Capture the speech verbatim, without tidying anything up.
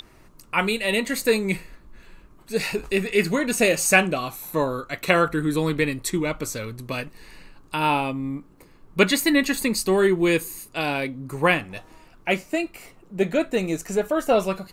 I mean, an interesting... It's weird to say a send-off for a character who's only been in two episodes, but um, but just an interesting story with uh, Gren. I think the good thing is, because at first I was like, okay,